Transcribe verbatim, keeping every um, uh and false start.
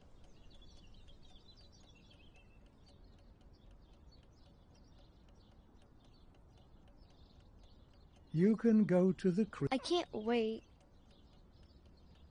You can go to the creek. I can't wait.